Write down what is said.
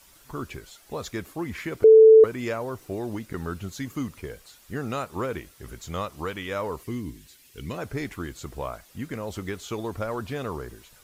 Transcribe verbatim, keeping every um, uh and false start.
Purchase, plus get free shipping. Ready Hour four-week emergency food kits. You're not ready if it's not Ready Hour Foods. At My Patriot Supply, you can also get solar power generators,